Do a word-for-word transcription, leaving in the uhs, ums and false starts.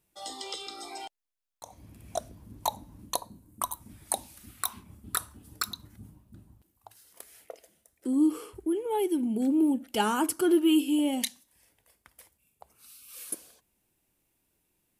Ooh, wonder why the Momo Dad's gonna be here.